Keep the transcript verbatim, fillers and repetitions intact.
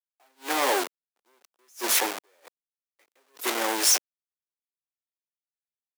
No, this is from everything else.